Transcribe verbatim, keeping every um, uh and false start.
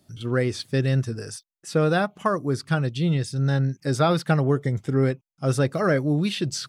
Does race fit into this? So that part was kind of genius. And then as I was kind of working through it, I was like, all right, well, we should